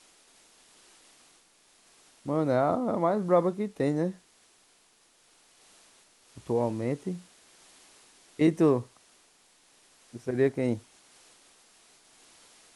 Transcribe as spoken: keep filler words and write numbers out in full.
Mano, é a mais braba que tem, né? Atualmente. E tu? Tu seria quem?